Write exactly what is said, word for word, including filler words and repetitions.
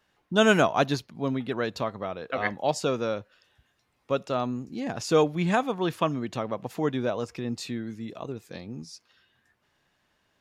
No, no, no. I just when we get ready to talk about it. Okay. Um, also the, but um, yeah. So we have a really fun movie to talk about. Before we do that, let's get into the other things.